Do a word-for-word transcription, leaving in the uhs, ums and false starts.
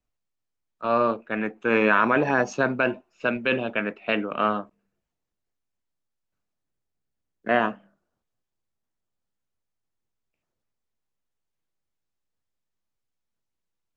اه كانت آه، عملها سامبل سامبلها كانت حلوة اه. لا